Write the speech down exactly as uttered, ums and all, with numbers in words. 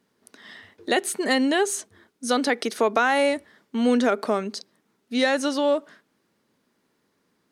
Letzten Endes, Sonntag geht vorbei, Montag kommt. Wir also so,